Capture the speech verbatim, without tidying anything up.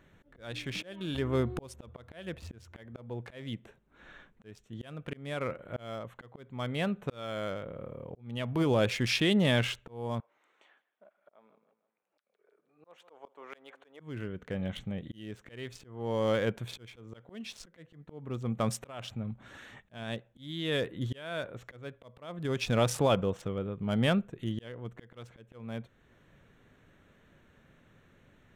Ощущали ли вы постапокалипсис, когда был ковид? То есть я, например, в какой-то момент у меня было ощущение, что, ну, что вот уже никто не выживет, конечно, и, скорее всего, это все сейчас закончится каким-то образом там страшным. И я, сказать по правде, очень расслабился в этот момент, и я вот как раз хотел на это